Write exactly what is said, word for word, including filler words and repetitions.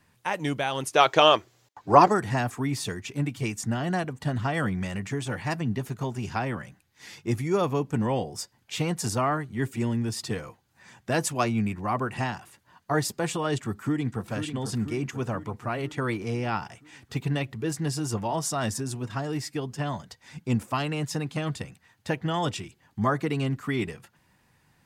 at new balance dot com. Robert Half research indicates nine out of ten hiring managers are having difficulty hiring. If you have open roles, chances are you're feeling this too. That's why you need Robert Half. Our specialized recruiting professionals recruiting, engage recruiting, with our proprietary A I to connect businesses of all sizes with highly skilled talent in finance and accounting, technology, marketing, and creative.